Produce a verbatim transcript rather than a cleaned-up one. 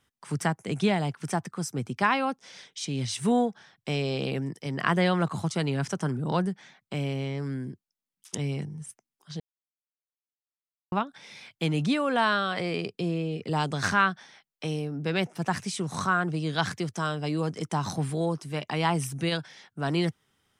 קבוצת, הגיעה אליי קבוצת הקוסמטיקאיות, שישבו, הן עד היום לקוחות שאני אוהבת אותן מאוד, הן הגיעו להדרכה, באמת פתחתי שולחן, והירחתי אותן, והיו את החוברות, והיה הסבר, ואני